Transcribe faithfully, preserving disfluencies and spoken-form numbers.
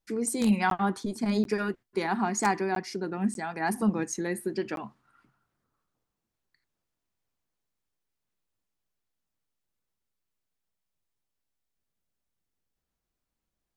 书信，然后提前一周点好下周要吃的东西，然后给他送过去，类似这种。